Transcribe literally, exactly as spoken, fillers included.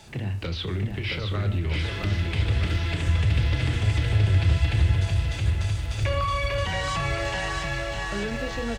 Das Olympische Radio. Olympische